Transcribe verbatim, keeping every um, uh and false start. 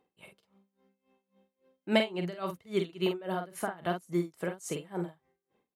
Mängder av pilgrimer hade färdats dit för att se henne.